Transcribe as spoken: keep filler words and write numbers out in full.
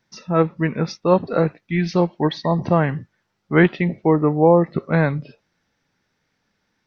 have been stopped at Giza for some time, waiting for the war to end.